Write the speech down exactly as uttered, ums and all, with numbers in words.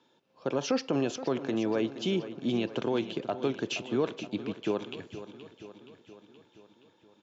Хорошо, что мне сколько не войти и не тройки, а только четверки и пятерки.